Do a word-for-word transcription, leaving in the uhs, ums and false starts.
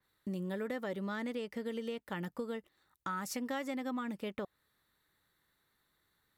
നിങ്ങളുടെ വരുമാനരേഖകളിലെ കണക്കുകൾ ആശങ്കാജനകമാണ് കേട്ടോ.